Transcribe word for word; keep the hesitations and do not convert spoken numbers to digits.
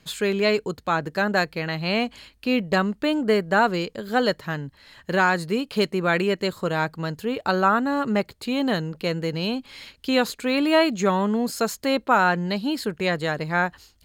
ਆਸਟ੍ਰੇਲੀਆਈ ਉਤਪਾਦਕਾਂ ਦਾ ਕਹਿਣਾ ਹੈ ਕਿ ਡੰਪਿੰਗ ਦੇ ਦਾਅਵੇ ਗਲਤ ਹਨ। ਰਾਜ ਦੀ ਖੇਤੀਬਾੜੀ ਅਤੇ ਖੁਰਾਕ ਮੰਤਰੀ ਅਲਾਨਾ ਮੈਕਟੀਨਨ ਕਹਿੰਦੇ ਨੇ ਕਿ ਆਸਟ੍ਰੇਲੀਆਈ ਜੌਂ ਨੂੰ ਸਸਤੇ ਭਾਅ ਨਹੀਂ ਸੁੱਟਿਆ ਜਾ ਰਿਹਾ